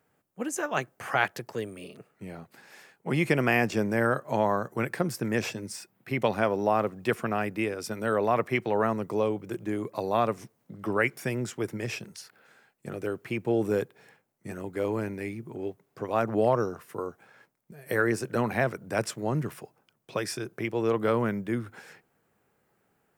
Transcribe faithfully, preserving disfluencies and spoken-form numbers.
What does that like practically mean? Yeah. Well, you can imagine there are, when it comes to missions, people have a lot of different ideas, and there are a lot of people around the globe that do a lot of great things with missions. You know, there are people that, you know, go and they will provide water for areas that don't have it. That's wonderful. Places, people that'll go and do